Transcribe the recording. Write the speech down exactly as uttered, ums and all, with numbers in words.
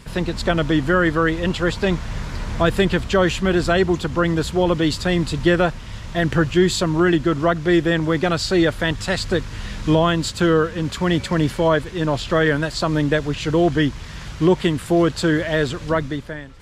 I think it's going to be very, very interesting. I think if Joe Schmidt is able to bring this Wallabies team together and produce some really good rugby, then we're going to see a fantastic Lions tour in twenty twenty-five in Australia, and that's something that we should all be looking forward to as rugby fans.